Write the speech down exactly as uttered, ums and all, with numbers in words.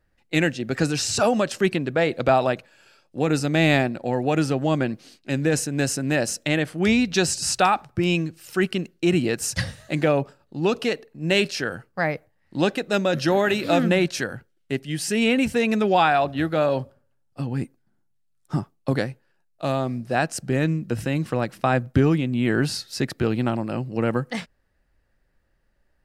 energy, because there's so much freaking debate about like, what is a man or what is a woman and this and this and this. And if we just stop being freaking idiots and go, look at nature. Right. Look at the majority of nature. If you see anything in the wild, you go, oh, wait. Huh. Okay. Um, that's been the thing for like five billion years, six billion, I don't know, whatever.